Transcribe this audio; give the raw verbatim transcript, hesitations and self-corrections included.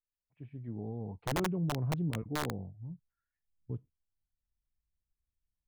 주식이고 개별 종목은 하지 말고 어? 뭐